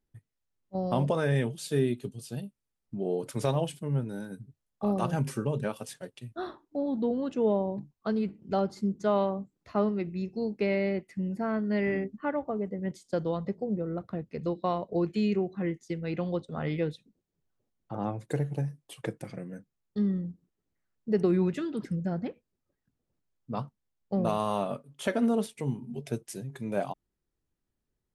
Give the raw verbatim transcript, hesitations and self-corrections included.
어, 다음번에 혹시 그 뭐지? 뭐 등산하고 싶으면은 아, 나 어, 그냥 불러. 내가 같이 갈게. 어, 너무 좋아. 아니, 나 진짜 다음에 미국에 등산을 음. 하러 가게 되면 진짜 너한테 꼭 연락할게. 너가 어디로 갈지 막 이런 거 좀 알려줘. 아, 그래, 그래. 좋겠다, 그러면. 응. 근데 너 요즘도 등산해? 나? 어. 나 최근 들어서 좀 못했지. 근데